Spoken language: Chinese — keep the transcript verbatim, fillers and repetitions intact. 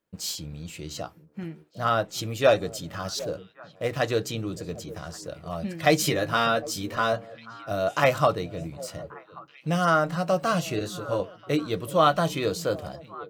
启明学校，嗯，那启明学校有个吉他社，哎，他就进入这个吉他社啊，嗯、开启了他吉他呃爱好的一个旅程。那他到大学的时候，哎，也不错啊，大学有社团，